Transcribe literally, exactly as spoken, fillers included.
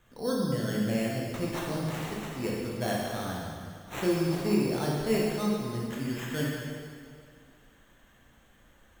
ordinary man it takes one sixtieth of that time. So you see, I pay a compliment to your strength